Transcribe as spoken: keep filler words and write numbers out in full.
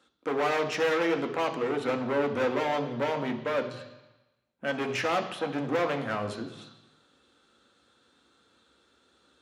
The wild cherry and the poplars unrolled their long, balmy buds, and in shops and in dwelling houses